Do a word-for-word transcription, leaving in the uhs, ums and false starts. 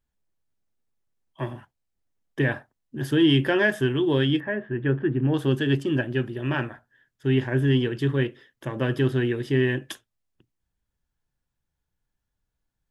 啊，对啊，所以刚开始如果一开始就自己摸索，这个进展就比较慢嘛，所以还是有机会找到，就是有些